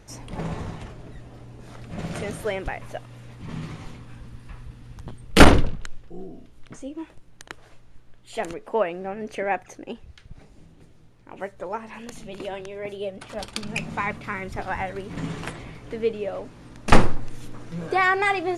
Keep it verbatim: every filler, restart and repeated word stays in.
It's gonna slam by itself. Ooh. See? I'm recording, don't interrupt me. I worked a lot on this video and you already interrupted me like five times how I read the video. Yeah, I'm not even